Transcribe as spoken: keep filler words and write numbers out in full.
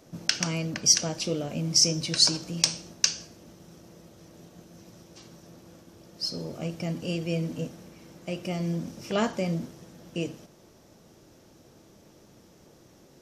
find spatula in Senju City. So I can even, I can flatten it